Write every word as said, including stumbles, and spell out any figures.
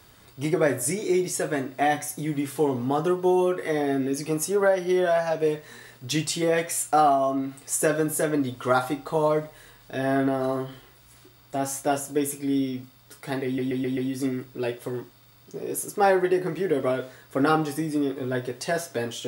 Gigabyte Z eighty-seven X U D four motherboard, and as you can see right here, I have a G T X um, seven seventy graphic card, and uh, that's that's basically kind of you're using like for it's, it's my everyday computer, but for now I'm just using it like a test bench.